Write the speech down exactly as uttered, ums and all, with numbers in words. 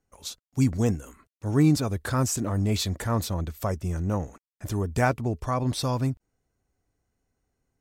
we win them. Marines are the constant our nation counts on to fight the unknown. And through adaptable problem solving,